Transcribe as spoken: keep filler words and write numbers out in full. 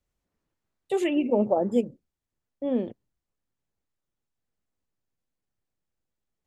就是一种环境。嗯。